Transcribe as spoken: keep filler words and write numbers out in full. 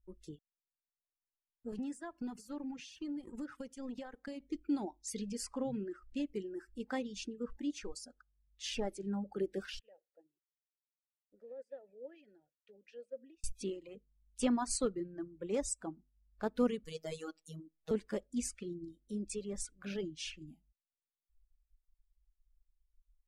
руки. Внезапно взор мужчины выхватил яркое пятно среди скромных пепельных и коричневых причесок, тщательно укрытых шляпками. Глаза воина тут же заблестели тем особенным блеском, который придает им только искренний интерес к женщине.